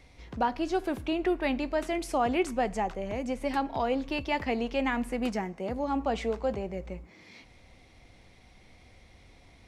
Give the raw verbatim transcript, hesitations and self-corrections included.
बाकी जो fifteen to twenty percent solids बच जाते हैं, जिसे हम ऑयल केक या खली के नाम से भी जानते हैं, वो हम पशुओं को दे देते हैं।